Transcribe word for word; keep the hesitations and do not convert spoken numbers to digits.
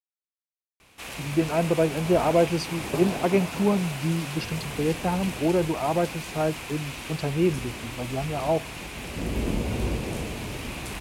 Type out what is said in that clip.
den einen Bereich, entweder arbeitest du in Agenturen, die bestimmte Projekte haben, oder du arbeitest halt in Unternehmen richtig, weil die haben ja auch